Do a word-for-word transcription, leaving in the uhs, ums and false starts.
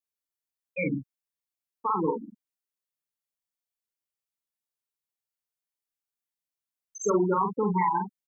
and follow me. So we also have